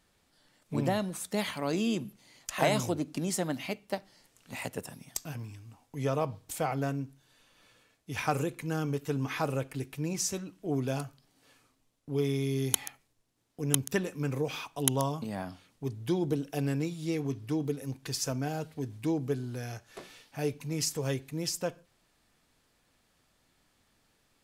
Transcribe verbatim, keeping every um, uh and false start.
وده مفتاح رهيب هياخد الكنيسة من حتة لحتة تانية. آمين. ويا رب فعلا يحركنا مثل ما حرك الكنيسة الأولى و... ونمتلئ من روح الله yeah. وتدوب الأنانية وتدوب الانقسامات وتدوب ال... هاي كنيسته وهاي كنيستك.